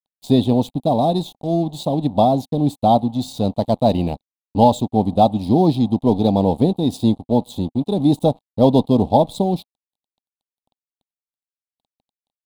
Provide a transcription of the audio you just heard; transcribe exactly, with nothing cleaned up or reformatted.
sejam hospitalares ou de saúde básica no estado de Santa Catarina. Nosso convidado de hoje do programa noventa e cinco ponto cinco Entrevista é o doutor Robson